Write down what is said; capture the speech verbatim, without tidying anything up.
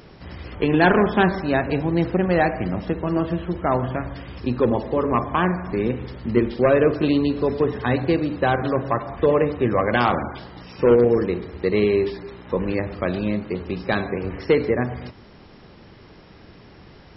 En la rosácea es una enfermedad que no se conoce su causa y como forma parte del cuadro clínico, pues hay que evitar los factores que lo agravan: sol, estrés, comidas calientes, picantes, etcétera.